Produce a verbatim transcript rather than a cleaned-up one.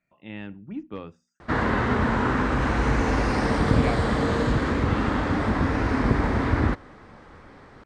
and we've both